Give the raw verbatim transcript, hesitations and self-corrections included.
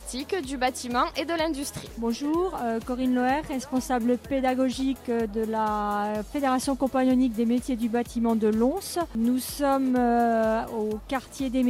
du bâtiment et de l'industrie. Bonjour, euh, Corinne Loher, responsable pédagogique de la Fédération compagnonique des métiers du bâtiment de Lons. Nous sommes euh, au quartier des